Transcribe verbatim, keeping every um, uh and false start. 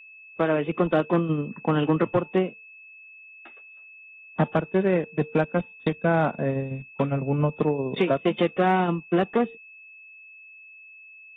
para ver si contaba con, con algún reporte. Aparte de, de placas, ¿checa eh, con algún otro Sí, dato? Se checan placas